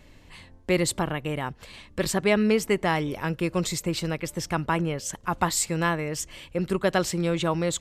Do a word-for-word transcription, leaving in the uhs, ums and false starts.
Pere Esparreguera. Per saber amb més detall en què consisteixen aquestes campanyes apassionades, hem trucat al senyor Jaume